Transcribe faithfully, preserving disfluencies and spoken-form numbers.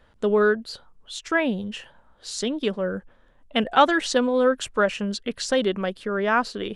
The words strange, singular, and other similar expressions excited my curiosity.